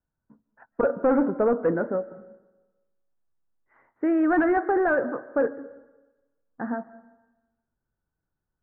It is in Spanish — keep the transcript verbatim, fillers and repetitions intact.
Fue, fue un resultado penoso. Sí, bueno, ya fue la... Fue, ajá.